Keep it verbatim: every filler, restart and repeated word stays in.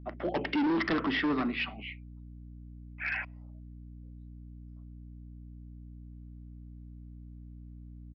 pour obtenir quelque chose en échange.